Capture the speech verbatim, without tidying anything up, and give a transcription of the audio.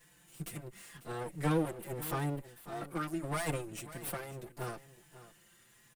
You can uh, go and, and find uh, early writings. You can find uh,